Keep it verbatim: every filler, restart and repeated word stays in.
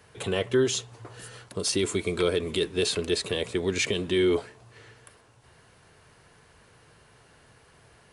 connectors. Let's see if we can go ahead and get this one disconnected. We're just going to do